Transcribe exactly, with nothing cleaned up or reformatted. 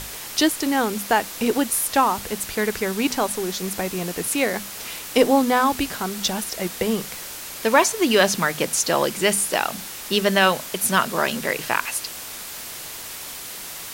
just announced that it would stop its peer-to-peer retail solutions by the end of this year. It will now become just a bank. The rest of the U S market still exists, though, even though it's not growing very fast.